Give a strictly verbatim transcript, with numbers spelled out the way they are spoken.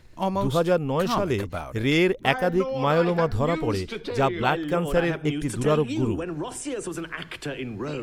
দুই হাজার নয় সালে রের একাধিক মায়োলোমা ধরা পড়ে, যা ব্লাড ক্যান্সারের একটি দুরারোগ্য রূপ।